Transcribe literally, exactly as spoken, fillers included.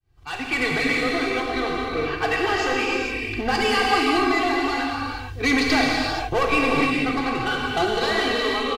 ಅದಕ್ಕೆ ನೀವು ಬೆಂಗಳೂರು ಇನ್ನೊಬ್ರು ಅದೆಲ್ಲ ಸರಿ. ನನಗೆ ಯಾಕೋ ಇವ್ರ ಮೇಲೆ ಅನುಮಾನ. ರೀ ಮಿಸ್ಟರ್, ಹೋಗಿ ನೀವು ಕರ್ಕೊಂಡ್ಬನ್ನಿ ಅಂದ್ರೆ